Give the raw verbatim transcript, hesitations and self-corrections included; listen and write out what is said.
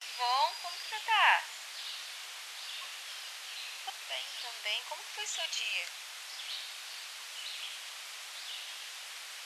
Bom, como que você tá? Tô bem também. Como que foi seu dia?